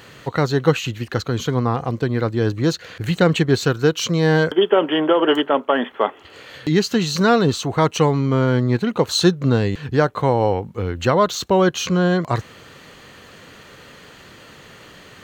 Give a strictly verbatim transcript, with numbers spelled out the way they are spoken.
okazję gościć Witka Skoniecznego na antenie Radia S B S. Witam Ciebie serdecznie. Witam, dzień dobry, witam Państwa. Jesteś znany słuchaczom nie tylko w Sydney jako działacz społeczny,